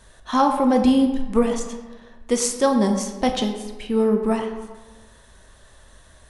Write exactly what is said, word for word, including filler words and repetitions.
How from a deep breast this stillness fetcheth pure breath.